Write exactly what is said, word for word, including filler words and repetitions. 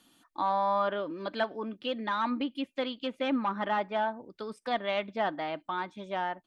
और मतलब उनके नाम भी किस तरीके से है, महाराजा, तो उसका रेट ज्यादा है, पांच हजार।